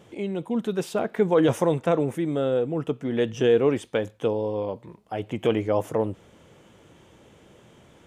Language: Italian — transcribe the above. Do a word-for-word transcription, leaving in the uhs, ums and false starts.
In Cult de Sac voglio affrontare un film molto più leggero rispetto ai titoli che ho affrontato.